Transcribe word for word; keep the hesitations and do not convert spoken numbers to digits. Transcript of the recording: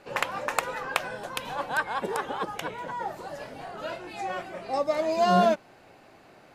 أبو عمر